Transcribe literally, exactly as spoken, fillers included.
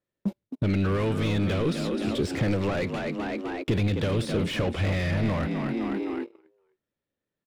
the Monrovian dose, which is kind of like getting a dose of Chopin or